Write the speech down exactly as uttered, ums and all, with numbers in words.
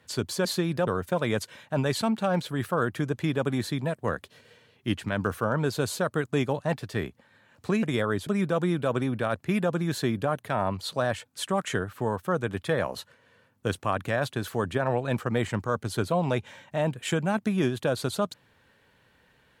subsidiaries, or affiliates, and they sometimes refer to the P W C network. Each member firm is a separate legal entity. Please see w w w dot p w c dot com slash structure for further details. This podcast is for general information purposes only and should not be used as a substitute.